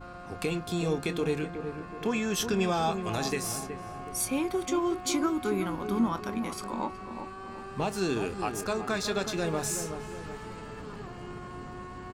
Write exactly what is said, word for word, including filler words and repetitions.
保険金を受け取れるという仕組みは同じです。制度上違うというのはどのあたりですか？まず扱う会社が違います。